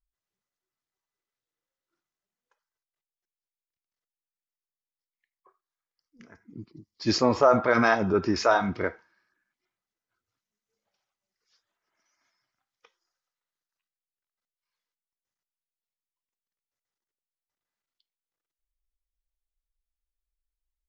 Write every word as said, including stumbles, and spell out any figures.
Ci sono sempre aneddoti, sempre.